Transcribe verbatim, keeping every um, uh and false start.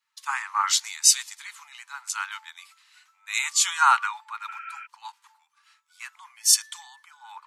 Šta je važnije, Sveti Trifun ili Dan zaljubljenih? Neću ja da upadam u tu klopku. Jednom mi se to obilo